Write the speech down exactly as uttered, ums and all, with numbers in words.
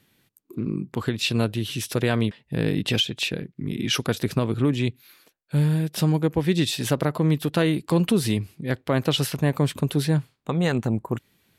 pochylić się nad ich historiami i cieszyć się i szukać tych nowych ludzi. Co mogę powiedzieć? Zabrakło mi tutaj kontuzji. Jak pamiętasz ostatnio jakąś kontuzję? Pamiętam, kur...